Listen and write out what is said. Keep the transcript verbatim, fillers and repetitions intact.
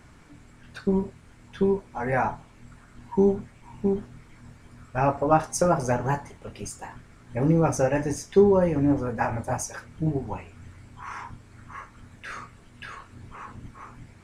تو تو او یا هو هو دا په وخت څه وخت ضرورت دی پکې سته یو نیم وخت ضرورت دی تو وایي یو نیم وخت دا متاسخ او وایي